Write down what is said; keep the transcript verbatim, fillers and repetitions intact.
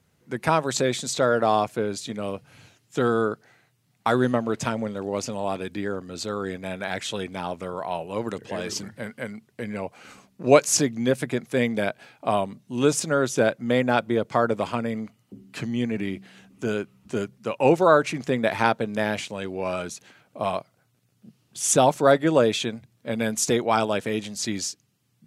The conversation started off as, you know, there, I remember a time when there wasn't a lot of deer in Missouri, and then actually now they're all over the place. And, and, and, and, you know, what significant thing that um, listeners that may not be a part of the hunting community, the the the overarching thing that happened nationally was uh, self-regulation, and then state wildlife agencies